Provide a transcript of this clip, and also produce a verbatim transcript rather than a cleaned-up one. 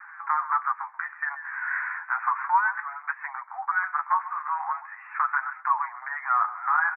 und habe das so ein bisschen äh, verfolgt und ein bisschen gegoogelt, was machst du so, und ich fand deine Story mega nice,